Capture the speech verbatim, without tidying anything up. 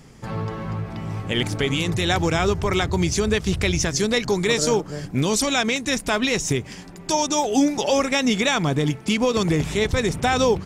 El expediente elaborado por la Comisión de Fiscalización del Congreso no solamente establece todo un organigrama delictivo donde el jefe de Estado